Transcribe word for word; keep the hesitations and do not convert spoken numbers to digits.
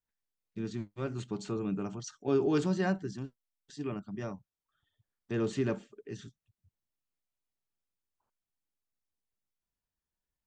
Si no estoy mal, los pods todos aumentan la fuerza. O, o eso hacía antes, yo no sé si lo han cambiado. Pero sí, la, eso,